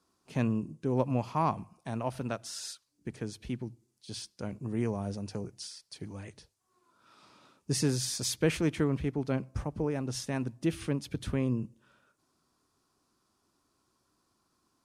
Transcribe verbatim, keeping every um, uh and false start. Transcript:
can do a lot more harm. And often that's because people just don't realize until it's too late. This is especially true when people don't properly understand the difference between